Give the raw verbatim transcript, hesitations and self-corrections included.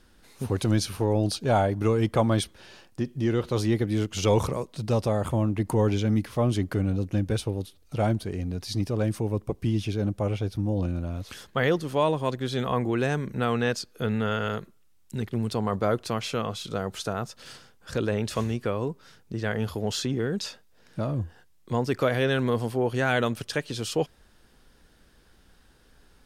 Voor tenminste voor ons. Ja, ik bedoel, ik kan mijn... Die, die rugtas die ik heb, die is ook zo groot... dat daar gewoon recorders en microfoons in kunnen. Dat neemt best wel wat ruimte in. Dat is niet alleen voor wat papiertjes en een paracetamol inderdaad. Maar heel toevallig had ik dus in Angoulême nou net een... Uh, ik noem het dan maar buiktasje, als je daarop staat... geleend van Nico, die daarin geronceerd. Oh. Want ik kan herinneren me van vorig jaar... dan vertrek je zo 's ochtends